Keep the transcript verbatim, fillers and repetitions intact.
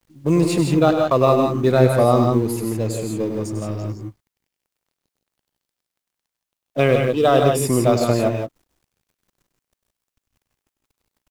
Bunun için bir ay falan, bir ay falan bu simülasyonda olması lazım. Evet, bir aylık simülasyon yap.